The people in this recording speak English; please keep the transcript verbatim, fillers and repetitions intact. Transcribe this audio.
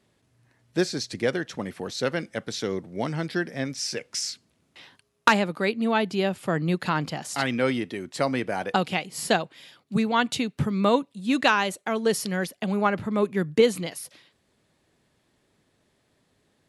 This is Together twenty-four seven, episode one hundred six. I have a great new idea for a new contest. I know you do. Tell me about it. Okay, so we want to promote you guys, our listeners, and we want to promote your business.